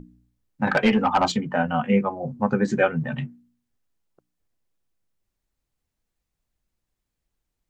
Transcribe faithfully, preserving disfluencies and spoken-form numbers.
なんか L の話みたいな映画もまた別であるんだよね。